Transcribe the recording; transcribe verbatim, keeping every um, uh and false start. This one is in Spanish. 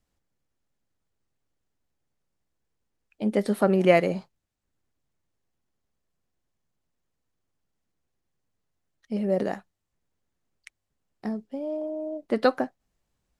entre tus familiares. Es verdad. A ver, te toca.